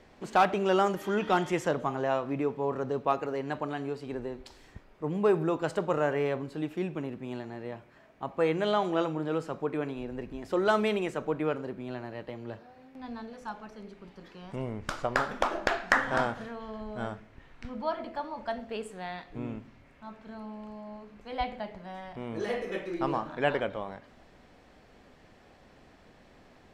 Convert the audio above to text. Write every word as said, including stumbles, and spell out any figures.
ஸ்டார்டிங்லலாம் வந்து ஃபுல் கான்சியஸாக இருப்பாங்க இல்லையா, வீடியோ போடுறது பார்க்குறது என்ன பண்ணலான்னு யோசிக்கிறது, ரொம்ப இவ்வளோ கஷ்டப்படுறாரு அப்படின்னு சொல்லி ஃபீல் பண்ணியிருப்பீங்களே நிறையா. அப்போ என்னெல்லாம் உங்களால் முடிஞ்சளவு சப்போர்ட்டிவாக நீங்கள் இருந்திருக்கீங்க, சொல்லாமே நீங்கள் சப்போர்ட்டிவாக இருந்திருப்பீங்களா நிறையா டைமில்? நான் நல்ல சாப்பாடு செஞ்சு கொடுத்துருக்கேன். அப்புறம் போர் அடிக்காமல் உட்காந்து பேசுவேன். அப்புறம் விளையாட்டு காட்டுவேன். ஆமாம், விளையாட்டு காட்டுவாங்க.